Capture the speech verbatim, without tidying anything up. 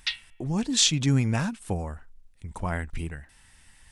"What is she doing that for?" inquired Peter.